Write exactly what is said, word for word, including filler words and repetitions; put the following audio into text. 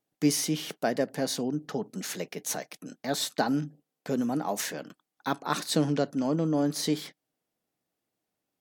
bis sich bei der Person Totenflecke zeigten. Erst dann könne man aufhören. Ab achtzehnhundertneunundneunzig